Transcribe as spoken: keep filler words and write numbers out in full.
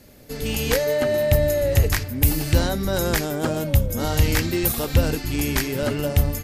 من زمان ما عندي خبرك هلا